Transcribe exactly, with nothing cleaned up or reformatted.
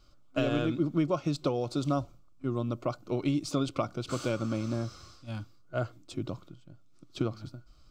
Yeah, um, we, we've got his daughters now who run the practice, or he still is practice, but they're the main. Uh, yeah, yeah, two doctors. Yeah, two doctors there.